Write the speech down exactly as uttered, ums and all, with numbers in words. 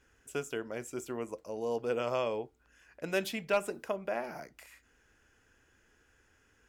sister. My sister was a little bit of a hoe. And then she doesn't come back.